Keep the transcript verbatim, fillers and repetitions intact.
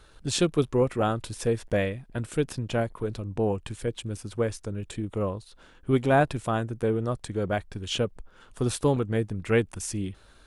The ship was brought round to Safe Bay, and Fritz and Jack went on board to fetch Missus West and her two girls, who were glad to find that they were not to go back to the ship, for the storm had made them dread the sea.